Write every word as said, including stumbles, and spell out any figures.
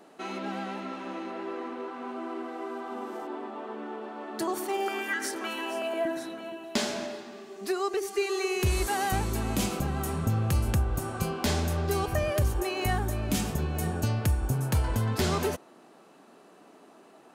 Du fehlst mir, du bist die Liebe. Du fehlst mir, du bist